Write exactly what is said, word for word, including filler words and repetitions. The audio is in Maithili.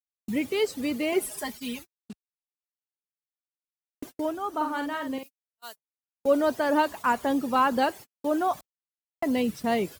ब्रिटिश विदेश सचिव कोनो बहाना नहीं, कोनो तरहक आतंकवादक कोनो नहीं छैक।